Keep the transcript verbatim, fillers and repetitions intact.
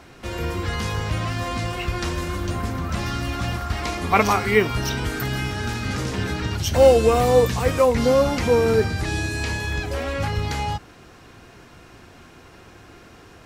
What about you? Oh, well, I don't know, but...